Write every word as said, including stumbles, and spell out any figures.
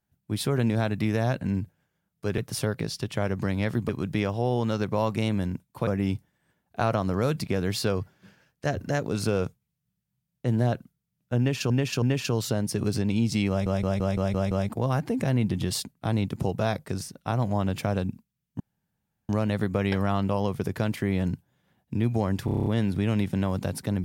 we sort of knew how to do that. And but at the circus to try to bring everybody, it would be a whole another ball game and quite out on the road together. So that that was a in that initial initial initial sense, it was an easy like like like like like like like. Well, I think I need to just I need to pull back because I don't want to try to run everybody around all over the country and newborn twins. We don't even know what that's going to be.